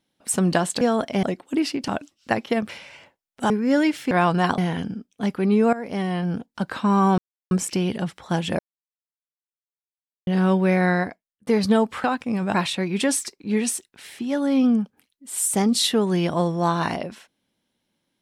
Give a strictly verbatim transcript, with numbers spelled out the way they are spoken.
some dust and like, what is she taught? That can't. But I really feel around that. And like when you are in a calm state of pleasure, you know, where there's no talking about pressure, you just, you're just feeling sensually alive.